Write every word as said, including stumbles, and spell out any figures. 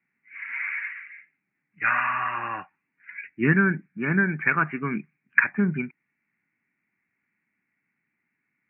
야, 얘는, 얘는 제가 지금 같은 빈